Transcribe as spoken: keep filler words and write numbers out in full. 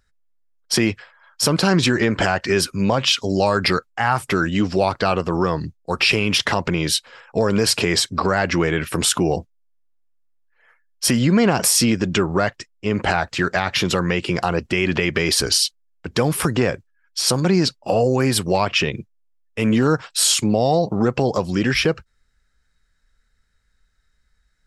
See, sometimes your impact is much larger after you've walked out of the room or changed companies, or in this case, graduated from school. See, you may not see the direct impact your actions are making on a day-to-day basis, but don't forget, somebody is always watching, and your small ripple of leadership